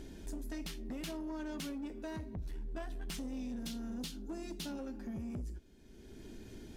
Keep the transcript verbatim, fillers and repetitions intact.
Some steak, they don't wanna bring it back. Mashed potatoes, we call it cranes.